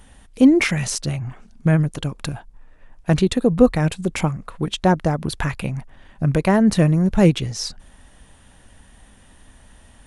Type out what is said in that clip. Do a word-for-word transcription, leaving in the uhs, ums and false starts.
"Interesting," murmured the doctor, and he took a book out of the trunk which Dab-Dab was packing and began turning the pages.